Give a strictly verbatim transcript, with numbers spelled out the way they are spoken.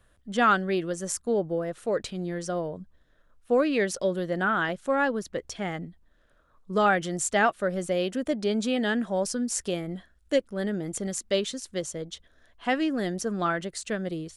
John Reed was a schoolboy of fourteen years old, four years older than I, for I was but ten. Large and stout for his age, with a dingy and unwholesome skin, thick lineaments in a spacious visage, heavy limbs and large extremities.